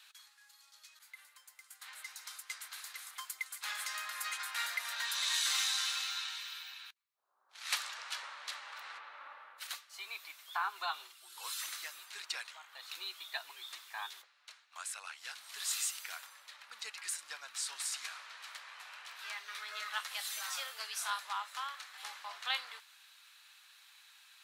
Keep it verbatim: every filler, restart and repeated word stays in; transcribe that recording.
Sini ditambang. Konflik yang terjadi. Warga sini tidak menginginkan. Masalah yang tersisihkan menjadi kesenjangan sosial. Ya namanya rakyat kecil gak bisa apa-apa, mau komplain juga.